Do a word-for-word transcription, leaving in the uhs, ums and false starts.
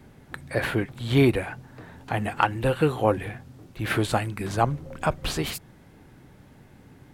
erfüllt jeder eine andere Rolle, die für sein Gesamtabsicht